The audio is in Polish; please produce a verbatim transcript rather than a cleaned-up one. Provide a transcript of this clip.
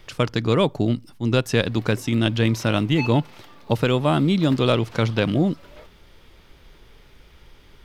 czwartego roku Fundacja Edukacyjna Jamesa Randiego oferowała milion dolarów każdemu,